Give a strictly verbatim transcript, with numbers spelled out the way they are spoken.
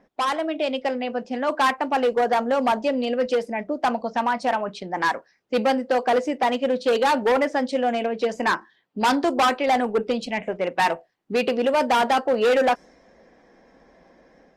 Parliament ఎన్నికల నేపథ్యంలో కాట్నపల్లి గోదాంలో మద్యం నిల్వ చేసినట్టు తమకు సమాచారం వచ్చిందన్నారు. సిబ్బందితో కలిసి తనిఖీలు చేయగా గోనె సంచుల్లో నిల్వ చేసిన మందు బాటిళ్లను గుర్తించినట్లు తెలిపారు. వీటి విలువ దాదాపు ఏడు లక్ష